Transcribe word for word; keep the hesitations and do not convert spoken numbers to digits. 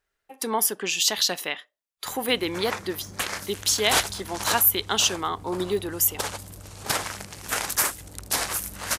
Exactement ce que je cherche à faire. Trouver des miettes de vie, des pierres qui vont tracer un chemin au milieu de l'océan.